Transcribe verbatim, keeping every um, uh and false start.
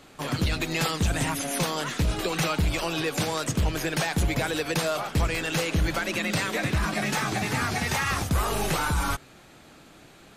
I'm young and young, trying to have some fun. Don't judge me, you only live once. Home is in the back, so we gotta live it up. Party in the lake, everybody get it now, get it now, get it now, get it now, get it now.